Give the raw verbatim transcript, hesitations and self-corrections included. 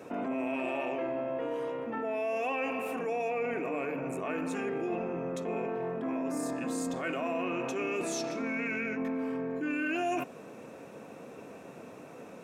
Mein Fräulein, seien Sie munter, das ist ein altes Stück.